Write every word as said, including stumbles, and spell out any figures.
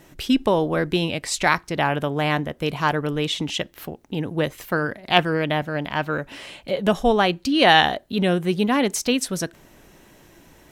people were being extracted out of the land that they'd had a relationship for, you know, with for ever and ever and ever. The whole idea, you know, the United States was a